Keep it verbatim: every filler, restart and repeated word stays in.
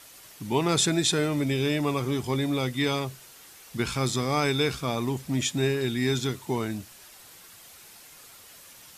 בואו נעשה ניסיון ונראה אם אנחנו יכולים להגיע בחזרה אליך, אלוף משנה אליעזר כהן.